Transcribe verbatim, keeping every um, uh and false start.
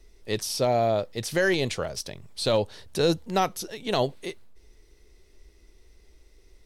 It's uh, it's very interesting. So to not, you know, it,